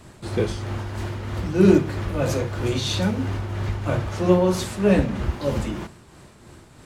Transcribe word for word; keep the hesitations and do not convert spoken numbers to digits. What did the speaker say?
Yes. Luke was a Christian, a close friend of the